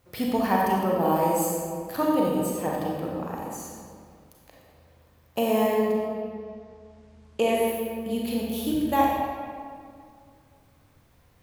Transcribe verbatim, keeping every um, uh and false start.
People have deeper whys. Companies have deeper whys. And if you can keep that